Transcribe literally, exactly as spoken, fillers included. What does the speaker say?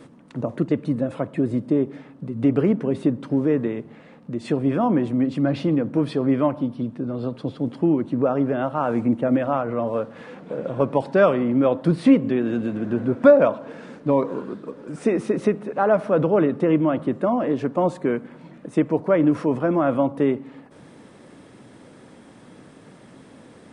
dans toutes les petites infractuosités des débris pour essayer de trouver des, des survivants. Mais j'imagine un pauvre survivant qui, qui est dans son trou et qui voit arriver un rat avec une caméra, genre euh, reporter, il meurt tout de suite de, de, de, de peur. Donc c'est à la fois drôle et terriblement inquiétant, et je pense que c'est pourquoi il nous faut vraiment inventer